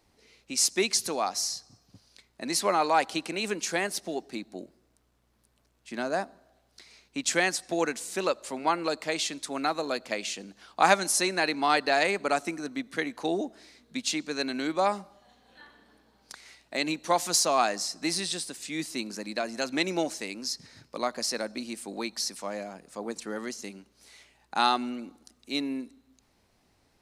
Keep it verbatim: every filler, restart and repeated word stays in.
He speaks to us. And this one I like. He can even transport people. Do you know that? He transported Philip from one location to another location. I haven't seen that in my day, but I think it'd be pretty cool. It'd be cheaper than an Uber. And he prophesies. This is just a few things that he does. He does many more things. But like I said, I'd be here for weeks if I uh, if I went through everything. Um, in